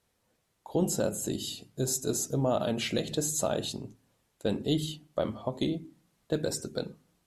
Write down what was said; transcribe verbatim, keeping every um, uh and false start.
Grundsätzlich ist es immer ein schlechtes Zeichen, wenn ich beim Hockey der Beste bin.